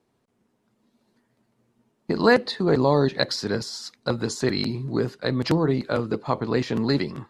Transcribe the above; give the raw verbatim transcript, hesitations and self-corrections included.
It led to a large exodus of the city, with a majority of the population leaving.